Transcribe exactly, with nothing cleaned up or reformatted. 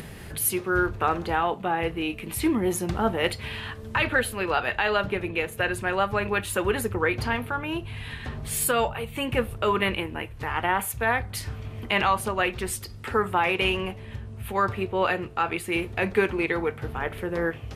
super bummed out by the consumerism of it. I personally love it. I love giving gifts. That is my love language, so it is a great time for me. So I think of Odin in like that aspect, and also like just providing for people, and obviously a good leader would provide for their